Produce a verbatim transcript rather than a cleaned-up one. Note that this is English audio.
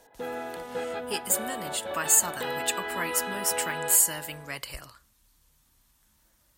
It is managed by Southern, which operates most trains serving Redhill.